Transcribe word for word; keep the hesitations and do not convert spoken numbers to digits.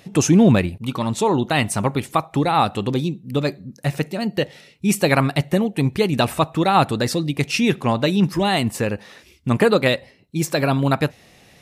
Tutto sui numeri, dico non solo l'utenza, ma proprio il fatturato, dove, gli, dove effettivamente Instagram è tenuto in piedi dal fatturato, dai soldi che circolano, dagli influencer. Non credo che Instagram, una piattaforma